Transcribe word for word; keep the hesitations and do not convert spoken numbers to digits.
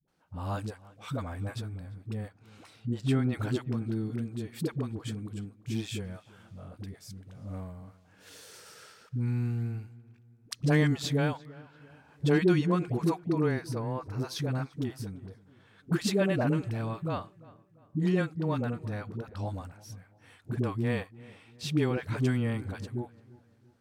아, 이제 화가 많이 나셨네요. 이게 이지호님 가족분들은 이제 휴대폰 보시는 거 좀 주셔야 어, 되겠습니다. 어. 음, 장현민 씨가요. 저희도 이번 고속도로에서 다섯 시간 함께 있었는데 그 시간에 나눈 대화가 일 년 동안 나눈 대화보다 더 많았어요. 그 덕에 십이월에 가족여행 가자고